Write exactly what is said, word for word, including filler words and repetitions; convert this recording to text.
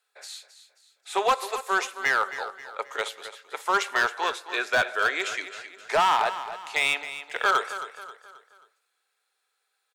So what's the first miracle of Christmas? The first miracle is, is that very issue. God came to earth.